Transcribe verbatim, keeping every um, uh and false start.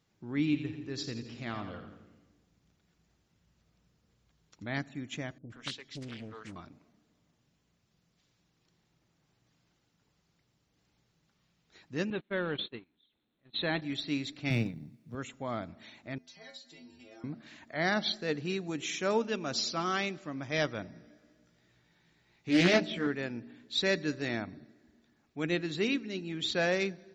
read this encounter. Matthew chapter sixteen, verse one. Then the Pharisees and Sadducees came, verse one, and testing him, asked that he would show them a sign from heaven. He answered and said to them, when it is evening, you say,